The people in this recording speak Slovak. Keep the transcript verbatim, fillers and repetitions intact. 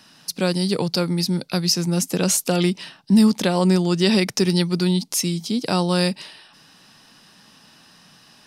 Správne ide o to, aby, my sme, aby sa z nás teraz stali neutrálni ľudia, hej, ktorí nebudú nič cítiť, ale